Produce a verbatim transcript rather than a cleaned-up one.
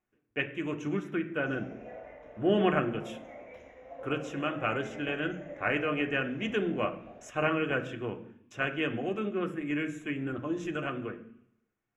뺏기고 죽을 수도 있다는 모험을 한 거죠. 그렇지만 바르실레는 다윗 왕에 대한 믿음과 사랑을 가지고 자기의 모든 것을 이룰 수 있는 헌신을 한 거예요.